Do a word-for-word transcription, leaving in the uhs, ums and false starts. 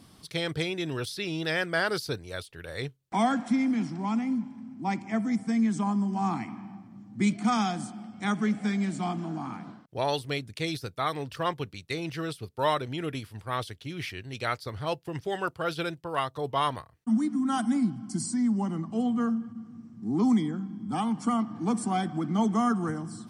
campaigned in Racine and Madison yesterday. Our team is running like everything is on the line because everything is on the line. Walz made the case that Donald Trump would be dangerous with broad immunity from prosecution. He got some help from former President Barack Obama. We do not need to see what an older, loonier Donald Trump looks like with no guardrails.